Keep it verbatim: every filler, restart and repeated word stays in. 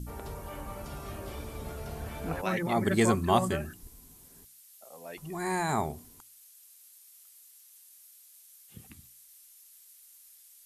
Like, wow, but he has a muffin. I like it. Wow.